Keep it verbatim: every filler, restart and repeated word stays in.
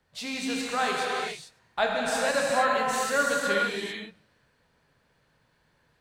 Jesus Christ, I've been set apart in servitude